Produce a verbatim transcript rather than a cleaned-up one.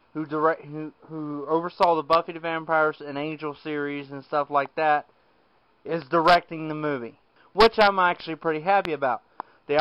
who direct who who oversaw the Buffy the Vampire and Angel series and stuff like that, is directing the movie, which I'm actually pretty happy about.